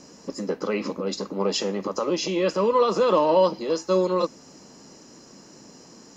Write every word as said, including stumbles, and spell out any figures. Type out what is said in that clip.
Puțin de trei făcălește cu Mureșeni în fața lui și este unu la zero. Este unu la zero.